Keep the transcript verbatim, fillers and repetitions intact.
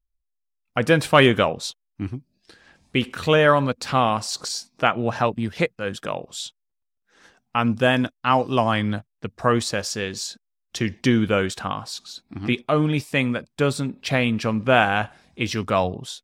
Identify your goals. Mm-hmm. Be clear on the tasks that will help you hit those goals. And then outline the processes to do those tasks. Mm-hmm. The only thing that doesn't change on there is your goals.